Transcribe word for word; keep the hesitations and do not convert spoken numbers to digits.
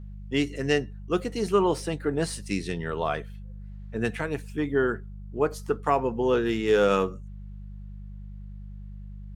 And then look at these little synchronicities in your life, and then try to figure what's the probability of